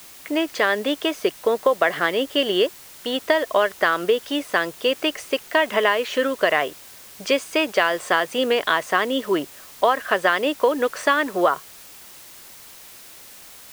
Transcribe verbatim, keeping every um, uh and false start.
ने चांदी के सिक्कों को बढ़ाने के लिए पीतल और तांबे की सांकेतिक सिक्का ढलाई शुरू कराई, जिससे जालसाजी में आसानी हुई और खजाने को नुकसान हुआ।